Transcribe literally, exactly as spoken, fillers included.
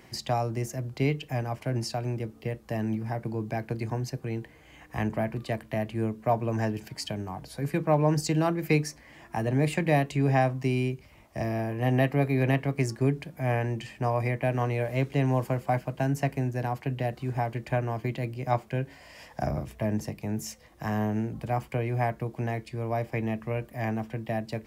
install this update, and after installing the update, then you have to go back to the home screen and try to check that your problem has been fixed or not. So if your problem still not be fixed, uh, then make sure that you have the uh, network your network is good. And now here turn on your airplane mode for five or ten seconds, and after that you have to turn off it again after uh, ten seconds, and thereafter you have to connect your Wi-Fi network, and after that check